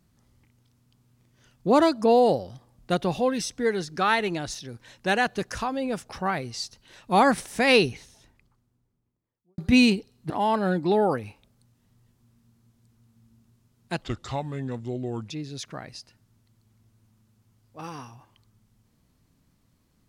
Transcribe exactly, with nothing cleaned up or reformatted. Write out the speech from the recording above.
What a goal that the Holy Spirit is guiding us to, that at the coming of Christ, our faith would be honor and glory at the coming of the Lord Jesus Christ. Wow.